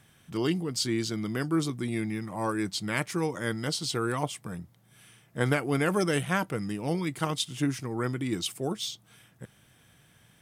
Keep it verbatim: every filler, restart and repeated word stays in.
delinquencies in the members of the union are its natural and necessary offspring, and that whenever they happen, the only constitutional remedy is force,